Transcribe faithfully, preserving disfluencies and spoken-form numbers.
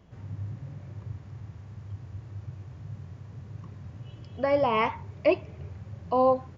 Đây là x ô